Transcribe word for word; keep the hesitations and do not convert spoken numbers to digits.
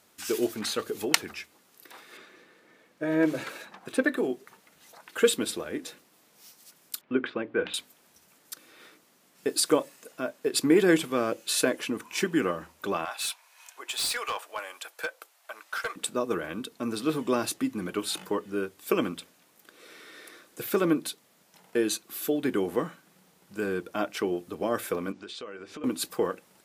the open circuit voltage. Um, the typical Christmas light looks like this. It's got uh, it's made out of a section of tubular glass, which is sealed off one end to pip and crimped to the other end, and there's a little glass bead in the middle to support the filament. The filament is folded over the actual the wire filament. The, sorry, the filament support